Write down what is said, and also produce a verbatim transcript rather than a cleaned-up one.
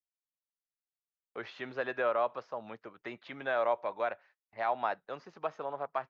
Os times ali da Europa são muito tem time na Europa agora, Real Madrid eu não sei se o Barcelona vai participar